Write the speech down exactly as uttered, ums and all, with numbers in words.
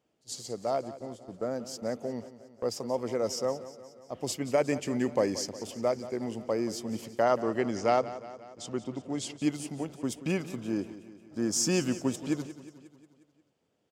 de sociedade, com os estudantes, né, com, com essa nova geração, a possibilidade de a gente unir o país, a possibilidade de termos um país unificado, organizado, e, sobretudo com o espírito, muito com o espírito de, de cívico, com o espírito